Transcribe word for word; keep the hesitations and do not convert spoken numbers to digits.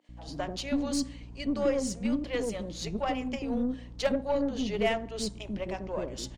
dativos e dois mil trezentos e quarenta e um de acordos diretos empregatórios.